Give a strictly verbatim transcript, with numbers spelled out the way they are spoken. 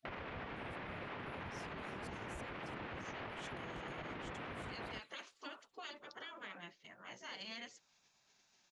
Eu tenho até foto com ele pra provar, minha filha. Mas aí eles